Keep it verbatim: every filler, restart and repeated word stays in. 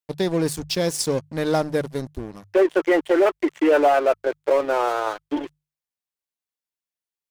notevole successo nell'Under ventuno. Penso che Ancelotti sia la, la persona giusta